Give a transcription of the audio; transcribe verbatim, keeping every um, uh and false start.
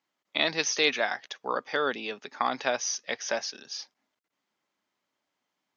and his stage act were a parody of the contest's excesses.